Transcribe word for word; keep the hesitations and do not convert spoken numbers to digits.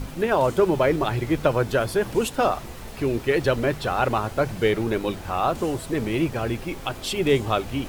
अपने ऑटोमोबाइल माहिर की तवज्जो से खुश था, क्योंकि जब मैं चार माह तक बैरून मुल्क था तो उसने मेरी गाड़ी की अच्छी देखभाल की।